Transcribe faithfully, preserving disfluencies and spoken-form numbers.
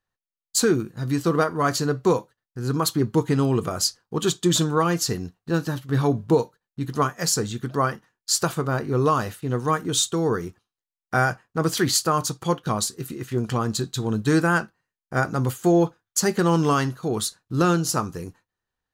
Two, have you thought about writing a book? There must be a book in all of us. Or just do some writing. You don't have to be a whole book. You could write essays. You could write stuff about your life. You know, write your story. Uh, number three, start a podcast if, if you're inclined to, to want to do that. Uh, number four, take an online course. Learn something.